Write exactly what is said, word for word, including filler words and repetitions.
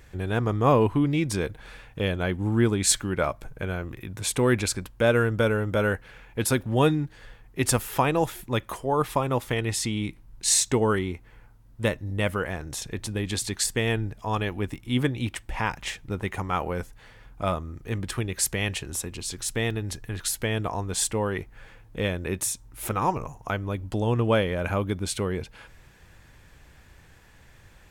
In an M M O, who needs it? And I really screwed up. And I'm the story just gets better and better and better. It's like one, it's a final, like core Final Fantasy story that never ends. It's, they just expand on it with even each patch that they come out with. Um, in between expansions, they just expand and expand on the story, and it's phenomenal. I'm like blown away at how good the story is.